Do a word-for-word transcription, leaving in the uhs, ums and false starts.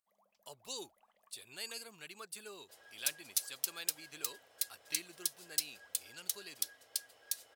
అబ్బో! చెన్నై నగరం నడిమధ్యలో ఇలాంటి నిశ్శబ్దమైన వీధిలో అద్దె ఇల్లు దొరుకుతుందని నేననుకోలేదు.